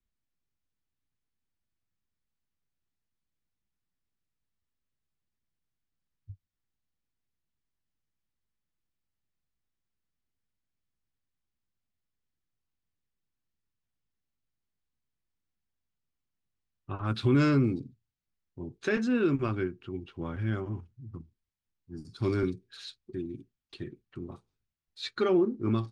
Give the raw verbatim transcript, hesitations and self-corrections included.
아, 저는 어, 재즈 음악을 좀 좋아해요. 그래서 저는 이- 이렇게 좀 막 시끄러운 음악